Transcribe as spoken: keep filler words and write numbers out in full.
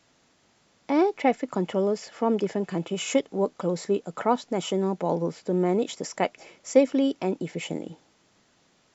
air traffic controllers from different countries should work closely across national borders to manage the Skype safely and efficiently